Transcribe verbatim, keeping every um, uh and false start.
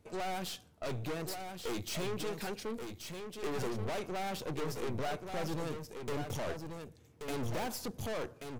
backlash against a changing country. It was a white lash against a black president in part. And that's the part